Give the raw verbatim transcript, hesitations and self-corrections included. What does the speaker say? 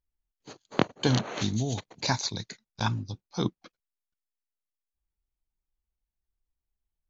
Don't be more Catholic than the Pope.